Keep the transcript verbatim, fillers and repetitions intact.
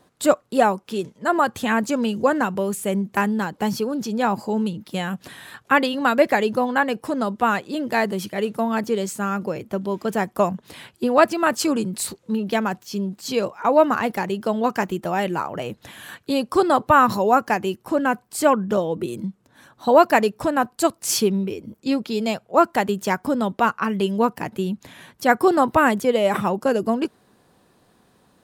足要紧。那么听证明阮也无仙丹啦，但是阮真正有好物件。阿玲嘛要甲你讲，咱的困罗巴应该就是甲你讲啊，即个三月都无搁再讲，因为我即马手里物件嘛真少，啊，我嘛爱甲你讲，我家己都爱留咧，因为困罗巴互我家己困啊足路面。互我家己困啊足亲民，尤其呢，我家己食困罗巴啊，啉我家己食困罗巴的即个效果，就讲你。